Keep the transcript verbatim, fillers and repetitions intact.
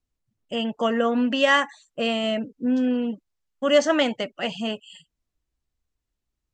En Colombia, eh, mm, curiosamente, pues eh,